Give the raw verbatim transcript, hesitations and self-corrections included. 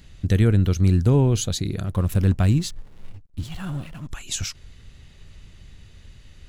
interior en dos mil dos, así, a conocer el país, y era, era un país oscuro.